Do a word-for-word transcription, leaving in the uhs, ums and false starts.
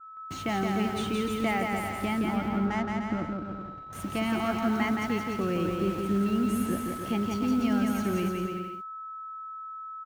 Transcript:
which use that scan automatic, scan automatically. It means continuously.